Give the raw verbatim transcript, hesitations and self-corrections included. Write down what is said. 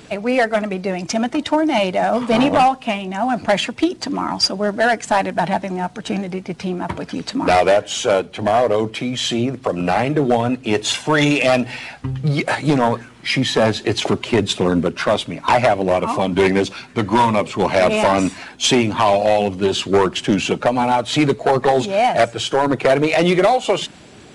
We are going to be doing Timothy Tornado, Vinnie Volcano, and Pressure Pete tomorrow. So we're very excited about having the opportunity to team up with you tomorrow. Now that's uh, tomorrow at O T C from nine to one. It's free, and you know, she says it's for kids to learn, but trust me, I have a lot of oh. fun doing this. The grown-ups will have yes. fun seeing how all of this works too. So come on out, see the Quarkles yes. at the Storm Academy, and you can also